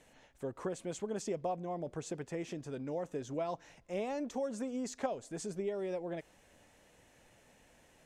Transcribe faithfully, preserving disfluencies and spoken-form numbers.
For Christmas, we're going to see above normal precipitation to the north as well and towards the east coast. This is the area that we're going to